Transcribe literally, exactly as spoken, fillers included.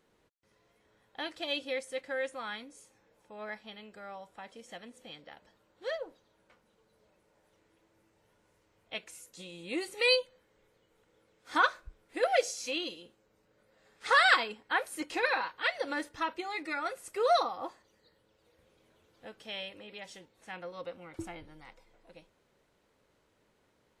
Okay, here's Sakura's lines for Hanan Girl five two seven Stand Up. Woo! Excuse me? Huh? Who is she? Hi, I'm Sakura. I'm the most popular girl in school. Okay, maybe I should sound a little bit more excited than that. Okay.